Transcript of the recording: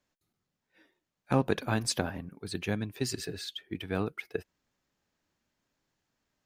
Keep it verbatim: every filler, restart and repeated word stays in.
Albert Einstein was a German physicist who developed the